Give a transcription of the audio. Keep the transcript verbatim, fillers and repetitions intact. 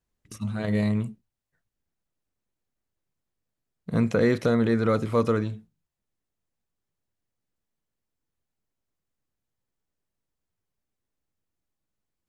أحسن حاجة يعني. انت ايه بتعمل ايه دلوقتي الفترة دي؟